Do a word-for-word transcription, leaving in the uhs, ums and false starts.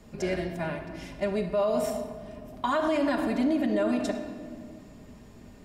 We did, in fact. And we both, oddly enough, we didn't even know each other.